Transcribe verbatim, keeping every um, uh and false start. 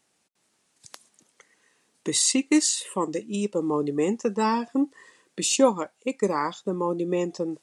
Besikers fan de Iepenmonumintedagen besjoche ek graach de monuminten